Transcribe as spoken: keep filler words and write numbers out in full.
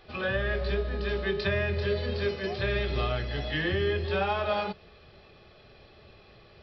Play tippy tippy tay, tippy tippy tay, like a guitar.